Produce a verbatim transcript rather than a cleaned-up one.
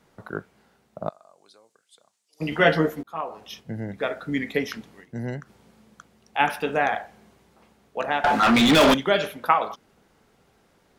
uh, was over. So when you graduate from college, mm-hmm. you got a communication degree. Mm-hmm. After that, what happened? I mean, you know, when you graduate from college,